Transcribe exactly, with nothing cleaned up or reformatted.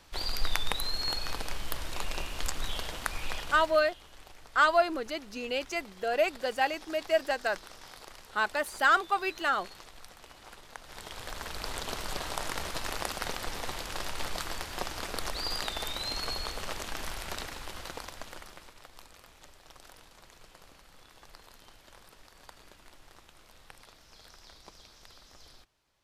आवय, आवय म्हजे जिणेचे दरेक गजालींत मेतेर जातात. हाका सामको वीटला हांव.